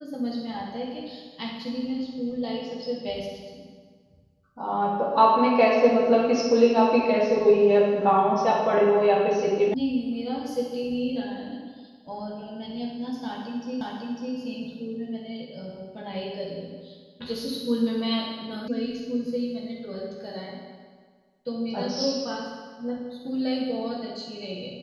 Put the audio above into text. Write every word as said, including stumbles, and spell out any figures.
तो समझ में आता है कि एक्चुअली में स्कूल लाइफ सबसे बेस्ट थी। हाँ, तो आपने कैसे मतलब कि स्कूलिंग आपकी कैसे हुई है? गांव से आप पढ़े हो या फिर सिटी में? नहीं, मेरा सिटी ही रहा है। और मैंने अपना स्टार्टिंग से ही सेम स्कूल में मैंने अ, पढ़ाई करी है। जैसे स्कूल में मैं न, वही स्कूल से ही मैंने ट्वेल्थ करा है। तो मेरा तो अच्छा। पास मतलब स्कूल लाइफ बहुत अच्छी रही है।